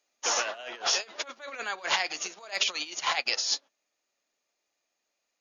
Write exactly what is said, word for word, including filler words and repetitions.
Haggis. People don't know what haggis is. What actually is haggis?